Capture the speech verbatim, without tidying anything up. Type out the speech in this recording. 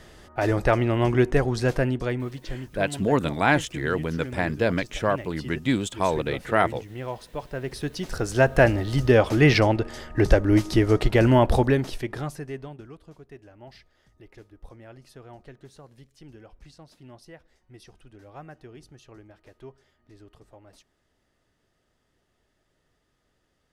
Allez, on termine en Angleterre où Zlatan Ibrahimovic a mis tout le monde. That's more than last year when the pandemic sharply reduced holiday travel. Mirror Sport avec ce titre, Zlatan, leader, légende. Le tabloïd qui évoque également un problème qui fait grincer des dents de l'autre côté de la Manche. Les clubs de Première Ligue seraient en quelque sorte victimes de leur puissance financière, mais surtout de leur amateurisme sur le mercato. Les autres formations